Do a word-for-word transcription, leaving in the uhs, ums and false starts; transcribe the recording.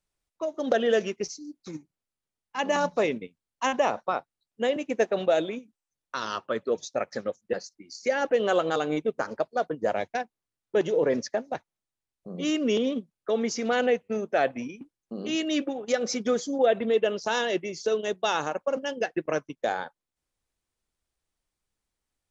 Kok kembali lagi ke situ? Ada apa ini? Ada apa? Nah ini kita kembali, apa itu obstruction of justice? Siapa yang ngalang-ngalang itu, tangkaplah, penjarakan, baju orange kan lah. Hmm. Ini komisi mana itu tadi? Hmm. Ini Bu, yang si Joshua di Medan sana, di Sungai Bahar, pernah nggak diperhatikan?